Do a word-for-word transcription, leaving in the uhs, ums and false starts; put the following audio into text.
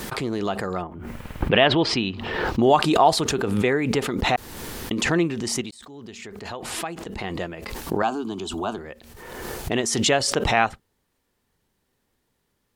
shockingly like our own. But as we'll see, Milwaukee also took a very different path in turning to the city school district to help fight the pandemic rather than just weather it. And it suggests the path